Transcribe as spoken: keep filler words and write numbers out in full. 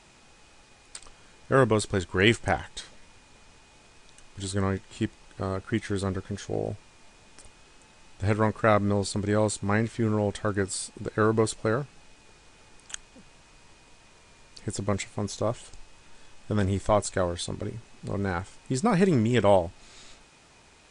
Erebos plays Grave Pact, which is going to keep uh, creatures under control. The Hedron Crab mills somebody else. Mind Funeral targets the Erebos player. Hits a bunch of fun stuff. And then he Thought Scours somebody. Oh, Nath. He's not hitting me at all.